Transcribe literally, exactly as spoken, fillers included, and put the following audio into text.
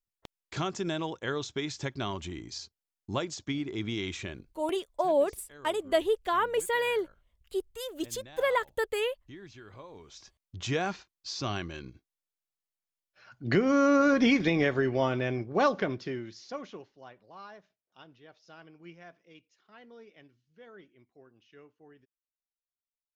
Continental Aerospace Technologies. Lightspeed Aviation. कोडी oats आणि दही का मिसळेल? किती विचित्र लागतं ते. Here's your host, Jeff Simon. Good evening, everyone, and welcome to Social Flight Live. I'm Jeff Simon. We have a timely and very important show for you.